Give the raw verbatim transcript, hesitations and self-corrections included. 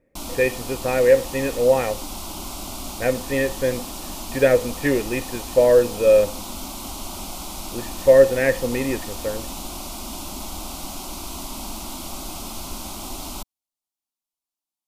Expectations this high, we haven't seen it in a while. I haven't seen it since two thousand two, at least as far as uh, at least as far as the national media is concerned.